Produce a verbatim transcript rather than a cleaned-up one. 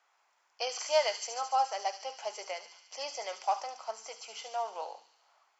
It is clear that Singapore's elected president plays an important constitutional role.